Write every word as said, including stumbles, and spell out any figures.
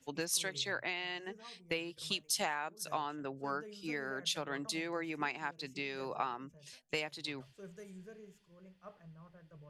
school district you're in, they keep tabs on the work your children do, or you might have to do, um, they have to do So if the user is scrolling up and not at the bottom